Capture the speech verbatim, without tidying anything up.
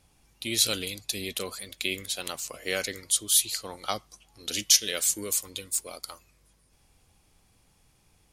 Dieser lehnte jedoch entgegen seiner vorherigen Zusicherung ab und Ritschl erfuhr von dem Vorgang.